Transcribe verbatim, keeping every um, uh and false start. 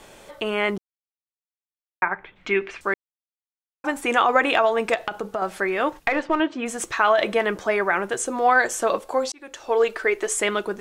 and dupes for you. If you haven't seen it already, I will link it up above for you. I just wanted to use this palette again and play around with it some more. So of course you could totally create the same look with